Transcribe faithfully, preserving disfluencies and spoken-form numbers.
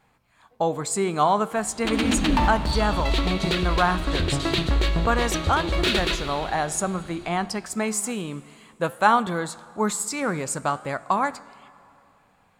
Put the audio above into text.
Overseeing all the festivities, a devil painted in the rafters. But as unconventional as some of the antics may seem, the founders were serious about their art